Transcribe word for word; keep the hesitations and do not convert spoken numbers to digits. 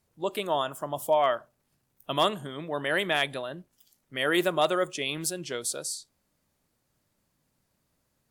looking on from afar, among whom were Mary Magdalene, Mary the mother of James and Joseph,